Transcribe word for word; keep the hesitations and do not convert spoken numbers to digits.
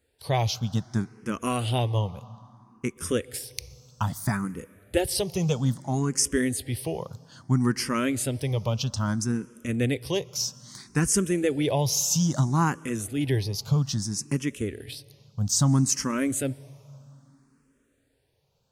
crash, we get the, the aha moment. It clicks. I found it. That's something that we've all experienced before when we're trying something a bunch of times and, and then it clicks. That's something that we all see a lot as leaders, as coaches, as educators. When someone's trying something,